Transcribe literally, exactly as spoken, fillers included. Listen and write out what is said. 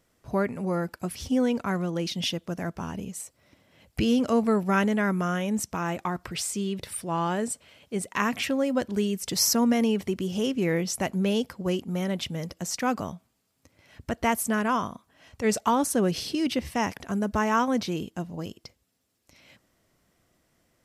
important work of healing our relationship with our bodies. Being overrun in our minds by our perceived flaws is actually what leads to so many of the behaviors that make weight management a struggle. But that's not all. There's also a huge effect on the biology of weight.